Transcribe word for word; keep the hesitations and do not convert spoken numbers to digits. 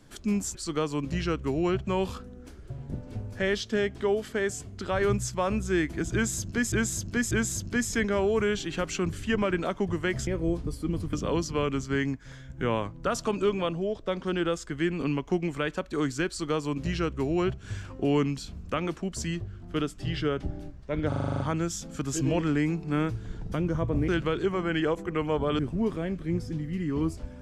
Sogar so ein T-Shirt geholt noch. Hashtag GoFest dreiundzwanzig. Es ist bis ist bis ist bisschen chaotisch. Ich habe schon viermal den Akku gewechselt, dass immer so viel aus war. Deswegen, ja, das kommt irgendwann hoch. Dann könnt ihr das gewinnen und mal gucken. Vielleicht habt ihr euch selbst sogar so ein T-Shirt geholt. Und danke Pupsi für das T-Shirt. Danke Hannes für das Modeling. Ne? Danke Habernet, weil immer wenn ich aufgenommen habe, alle Ruhe reinbringst in die Videos.